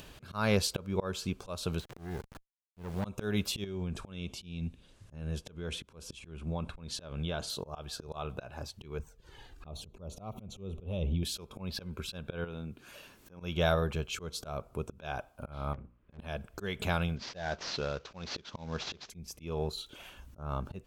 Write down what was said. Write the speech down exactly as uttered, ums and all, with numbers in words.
highest W R C plus of his career. He had a one thirty-two in twenty eighteen, and his W R C plus this year was one twenty-seven. Yes, so obviously a lot of that has to do with how suppressed offense was, but hey, he was still twenty-seven percent better than, than league average at shortstop with the bat. Um, and had great counting stats, uh, twenty-six homers, sixteen steals, um, hit